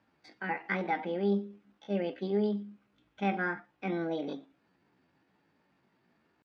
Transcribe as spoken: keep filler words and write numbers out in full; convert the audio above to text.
are Ida Piri, Katy Perry, Keva, and Lily.